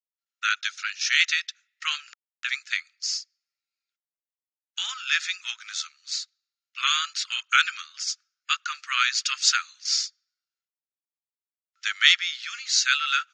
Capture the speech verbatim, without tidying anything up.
that differentiate it from living things. All living organisms, plants or animals, are comprised of cells. They may be unicellular